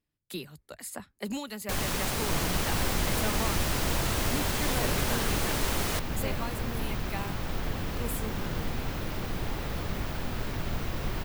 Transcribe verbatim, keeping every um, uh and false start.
kiihottuessa. Että muuten sieltä ei pitäisi tulla mitään. Että se on vaan... Se ei haise millekään.